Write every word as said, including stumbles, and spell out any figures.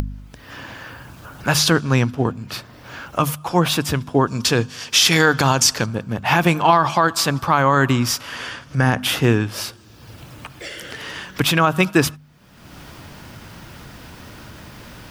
That's certainly important. Of course it's important to share God's commitment, having our hearts and priorities match His. But you know, I think this